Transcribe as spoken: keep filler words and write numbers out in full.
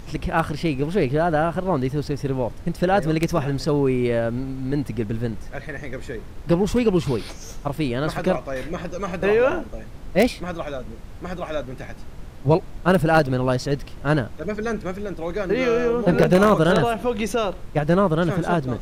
لك اخر شيء قبل شوي هذا اخر راوند يسوي سي ريبورت كنت في الادمن لقيت واحد مسوي منتقل بالفنت الحين الحين قبل شوي قبل شوي قبل شوي حرفيا انا فكرت طيب ما حد ما حد ايوه طيب ايش ما حد راح الادمن ما حد راح الادمن تحت والله انا في الادمن الله يسعدك انا ما في الانت ما في الانت روقان ايوه ايوه قاعد اناظر انا فوق يسار قاعد اناظر انا في الادمن